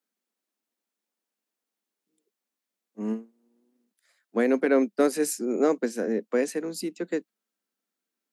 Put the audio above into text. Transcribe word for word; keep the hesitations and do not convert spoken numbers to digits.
Mm, bueno, pero entonces, no, pues, eh, puede ser un sitio que